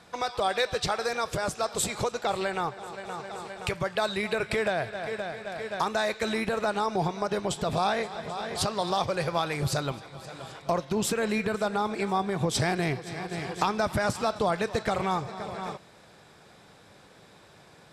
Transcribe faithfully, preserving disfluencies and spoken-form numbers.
मैं तुहाडे ते छड़ देना, फैसला तुसी खुद कर लेना कि बड़ा लीडर केड़ा है। आंदा एक लीडर दा नाम मुहम्मद मुस्तफा है सल्लल्लाहु अलैहि वसल्लम और दूसरे लीडर दा नाम इमाम हुसैन है। आंदा फैसला तुहाडे ते करना